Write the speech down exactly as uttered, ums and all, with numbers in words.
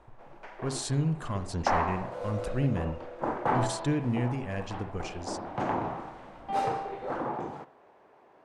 was soon concentrated on three men who stood near the edge of the bushes.